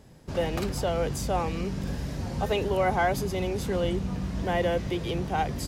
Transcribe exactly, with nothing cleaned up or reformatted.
Then, so it's um, I think Laura Harris's innings really made a big impact.